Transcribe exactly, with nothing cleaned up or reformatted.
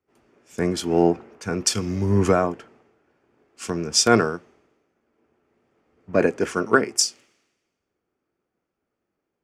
things will tend to move out from the center, but at different rates.